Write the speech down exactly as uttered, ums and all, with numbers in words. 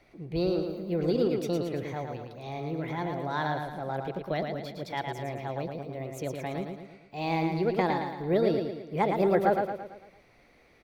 being you were leading your team through Hell Week, and you were having a lot of a lot of people quit, which which happens during Hell Week and during SEAL training, and you were kind of really you had an inward focus.